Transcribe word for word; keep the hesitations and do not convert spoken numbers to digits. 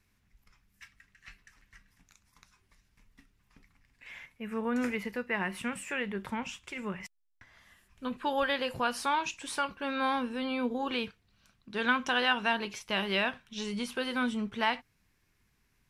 Et vous renouvelez cette opération sur les deux tranches qu'il vous reste. Donc pour rouler les croissants, je suis tout simplement venue rouler de l'intérieur vers l'extérieur. Je les ai disposés dans une plaque.